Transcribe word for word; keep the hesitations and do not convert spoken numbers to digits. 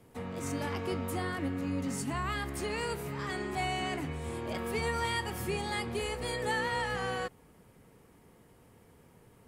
It's like a diamond, you just have to find it. If you ever feel like giving up